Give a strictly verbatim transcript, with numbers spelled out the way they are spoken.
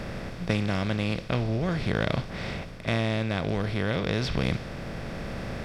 they nominate a war hero. And that war hero is William